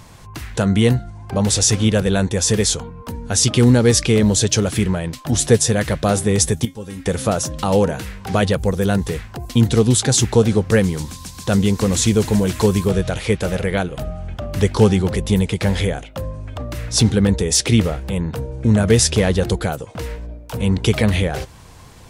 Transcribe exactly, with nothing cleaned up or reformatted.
También, vamos a seguir adelante a hacer eso. Así que una vez que hemos hecho la firma en usted será capaz de este tipo de interfaz, ahora, vaya por delante, introduzca su código premium, también conocido como el código de tarjeta de regalo, de código que tiene que canjear. Simplemente escriba en, una vez que haya tocado, en qué canjear.